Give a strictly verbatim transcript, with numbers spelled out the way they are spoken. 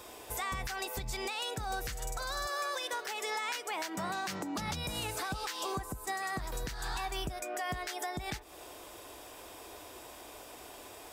Sides only switching angles. Ooh, we go crazy like Rambo. What it is, ho, what's up? Every good girl needs a little